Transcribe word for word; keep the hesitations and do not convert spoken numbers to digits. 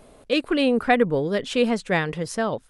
Equally incredible that she has drowned herself.